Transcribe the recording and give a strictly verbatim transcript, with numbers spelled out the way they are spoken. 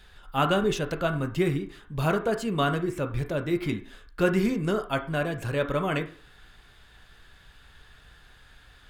आगामी शतकांमध्येही भारताची मानवी सभ्यता देखील कधीही न आटणाऱ्या झऱ्याप्रमाणे